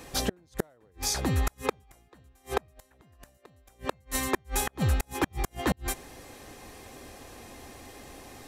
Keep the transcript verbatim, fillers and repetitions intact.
Eastern Skyways.